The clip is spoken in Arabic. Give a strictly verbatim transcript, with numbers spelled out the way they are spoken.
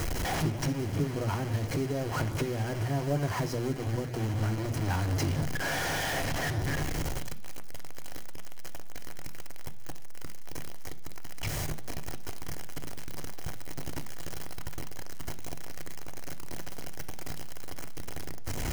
تديني فكرة عنها كده وخلفية عنها، وانا هزودهم برضه بالمعلومات اللي عندي.